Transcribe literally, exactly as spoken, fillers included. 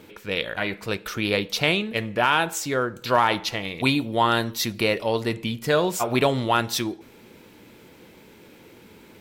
there. Now you click create chain, and that's your dry chain. We want to get all the details. We don't want to